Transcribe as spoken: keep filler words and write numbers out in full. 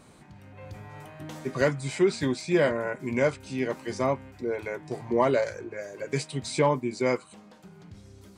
L'épreuve du feu, c'est aussi un, une œuvre qui représente, le, le, pour moi, la, la, la destruction des œuvres.